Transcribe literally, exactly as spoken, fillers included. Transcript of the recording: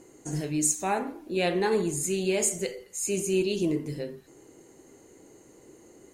ddheb yeṣfan, yerna yezzi-as-d s izirig n ddheb.